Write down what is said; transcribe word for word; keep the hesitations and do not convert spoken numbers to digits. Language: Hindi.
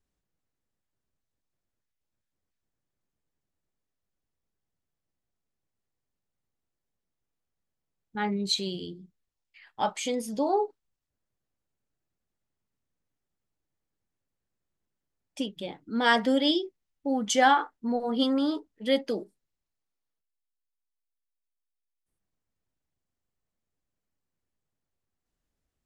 हाँ जी। ऑप्शंस दो। ठीक है, माधुरी, पूजा, मोहिनी, ऋतु।